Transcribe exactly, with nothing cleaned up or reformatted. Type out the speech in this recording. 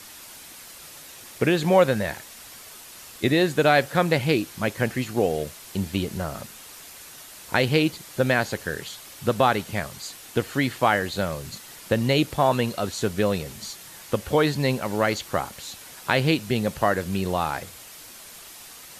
But it is more than that. It is that I have come to hate my country's role in Vietnam. I hate the massacres, the body counts, the free fire zones, the napalming of civilians, the poisoning of rice crops. I hate being a part of My Lai.